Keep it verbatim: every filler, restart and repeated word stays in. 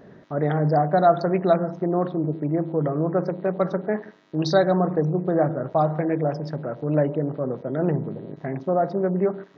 और यहाँ जाकर आप सभी क्लासेस के नोट्स उनके पीडीएफ को डाउनलोड कर सकते हैं, पढ़ सकते हैं। इंस्टाग्राम और फेसबुक पे जाकर फास्ट फ्रेंड क्लासेस छपरा को लाइक एंड फॉलो करना नहीं भूलेंगे। Thanks for watching the video.